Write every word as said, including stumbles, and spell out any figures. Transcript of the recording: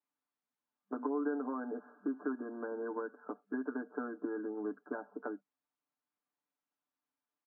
The golden horn is featured in many works of literature dealing with classical